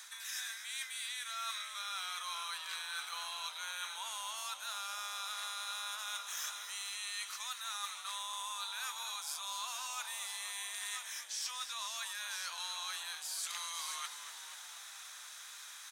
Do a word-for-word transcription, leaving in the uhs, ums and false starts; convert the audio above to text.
میمیرم برای داغ مادر، میکنم ناله و زاری شدای